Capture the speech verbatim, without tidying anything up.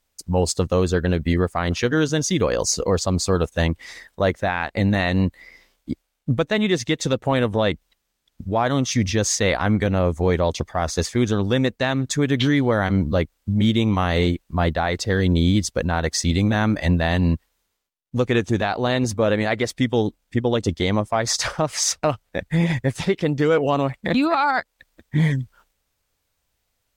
most of those are going to be refined sugars and seed oils or some sort of thing like that. And then, but then you just get to the point of like, why don't you just say, I'm going to avoid ultra processed foods or limit them to a degree where I'm like meeting my, my dietary needs, but not exceeding them. And then look at it through that lens. But I mean, I guess people, people like to gamify stuff. So if they can do it one way, you are,